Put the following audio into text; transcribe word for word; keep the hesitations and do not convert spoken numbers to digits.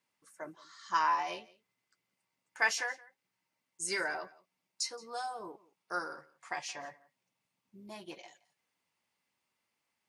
from high pressure, zero, to lower pressure, negative.